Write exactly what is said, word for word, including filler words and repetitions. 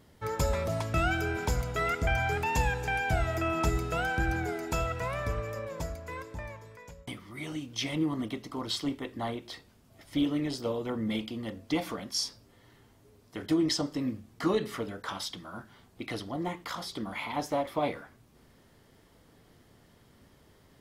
They really genuinely get to go to sleep at night feeling as though they're making a difference. They're doing something good for their customer, because when that customer has that fire,